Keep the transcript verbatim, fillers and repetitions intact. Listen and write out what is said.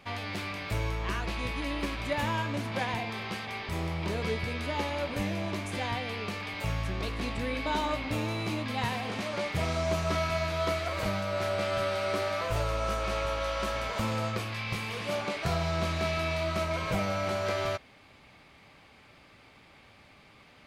I'll give you diamonds bright. There'll be things that will excite to make you dream of me at night.